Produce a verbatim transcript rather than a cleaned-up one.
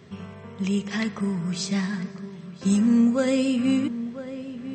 离开故乡，因为雨